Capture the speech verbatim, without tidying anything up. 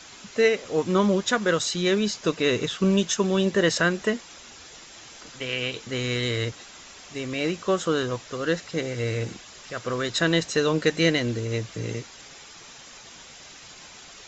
Te- o no muchas, pero sí he visto que es un nicho muy interesante de, de, de médicos o de doctores que, que aprovechan este don que tienen de, de